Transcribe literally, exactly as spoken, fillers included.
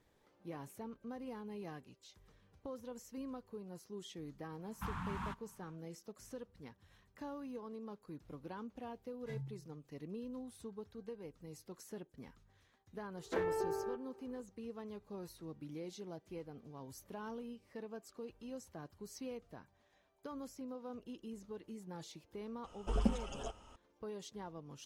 Ja sam Marijana Jagić. Pozdrav svima koji nas slušaju danas u petak osamnaestog srpnja, kao i onima koji program prate u repriznom terminu u subotu devetnaestog srpnja. Danas ćemo se osvrnuti na zbivanja koja su obilježila tjedan u Australiji, Hrvatskoj i ostatku svijeta. Donosimo vam i izbor iz naših tema ovog tjedna. Pojašnjavamo što